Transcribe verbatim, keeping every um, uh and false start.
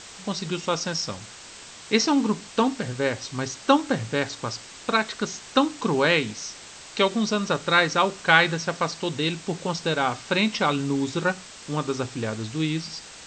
conseguiu sua ascensão. Esse é um grupo tão perverso, mas tão perverso, com as práticas tão cruéis, que alguns anos atrás a Al-Qaeda se afastou dele por considerar a Frente al-Nusra, uma das afiliadas do ISIS,